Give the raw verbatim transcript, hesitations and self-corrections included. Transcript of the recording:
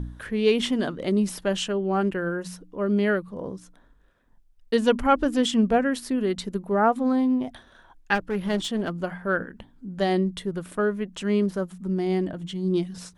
creation of any special wonders or miracles, is a proposition better suited to the groveling apprehension of the herd than to the fervid dreams of the man of genius.